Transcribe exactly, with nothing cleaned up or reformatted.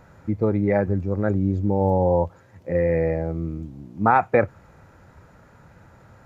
dell'editoria, del giornalismo, ehm, ma per